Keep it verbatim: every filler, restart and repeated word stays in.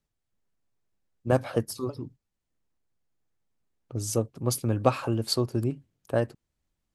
نبحة صوته. بالظبط، مسلم البحة اللي في صوته دي بتاعته.